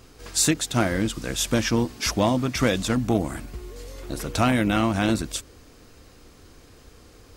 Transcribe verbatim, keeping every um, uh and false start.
Six tires with their special Schwalbe treads are born, as the tire now has its